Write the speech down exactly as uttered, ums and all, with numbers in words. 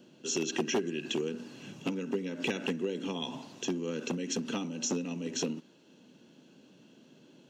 has contributed to it. I'm going to bring up Captain Greg Hall to uh, to make some comments, and then I'll make some